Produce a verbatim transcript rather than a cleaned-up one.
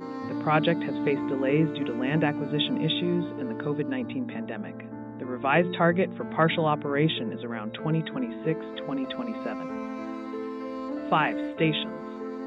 The project has faced delays due to land acquisition issues and the COVID nineteen pandemic. The revised target for partial operation is around twenty twenty-six to twenty twenty-seven. Five, stations.